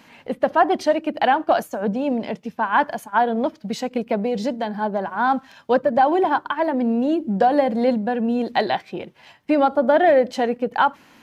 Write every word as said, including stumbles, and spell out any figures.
استفادت شركة أرامكو السعودية من ارتفاعات أسعار النفط بشكل كبير جدا هذا العام وتداولها أعلى من مئة دولار للبرميل الأخير، فيما تضررت شركة أب